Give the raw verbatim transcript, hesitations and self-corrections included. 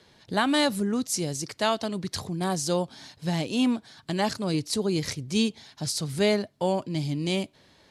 למה האבולוציה זיכתה אותנו בתכונה זו, והאם אנחנו היצור היחידי הסובל או נהנה